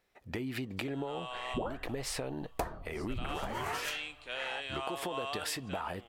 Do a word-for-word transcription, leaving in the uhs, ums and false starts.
David Gilmour, Nick Mason et Rick Wright. Le cofondateur Syd Barrett